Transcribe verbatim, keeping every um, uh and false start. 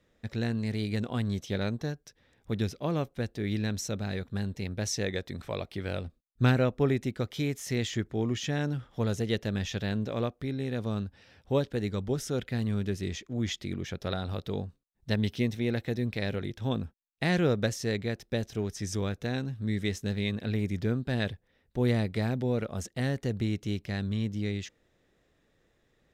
lenni régen annyit jelentett, hogy az alapvető illemszabályok mentén beszélgetünk valakivel. Mára a politika két szélső pólusán, hol az egyetemes rend alappillére van, hol pedig a boszorkányüldözés új stílusa található. De miként vélekedünk erről itthon? Erről beszélget Petróczy Zoltán, művész nevén Lady Dömper, Polyák Gábor, az ELTE bé té ká média és